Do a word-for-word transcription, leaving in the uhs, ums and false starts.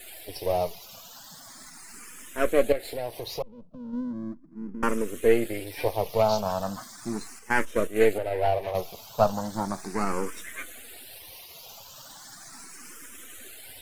It's loud. I've had Dexter now for something. Got him as a baby. He still had brown on him. He was hatched out the egg when I got him, and I was got him when he was old enough to go.